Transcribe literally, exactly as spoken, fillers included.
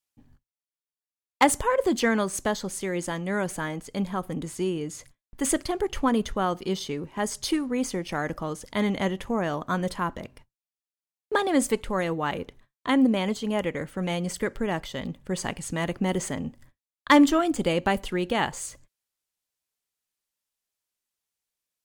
As part of the journal's special series on neuroscience in Health and Disease, the September twenty twelve issue has two research articles and an editorial on the topic. My name is Victoria White. I'm the managing editor for manuscript production for Psychosomatic Medicine. I'm joined today by three guests.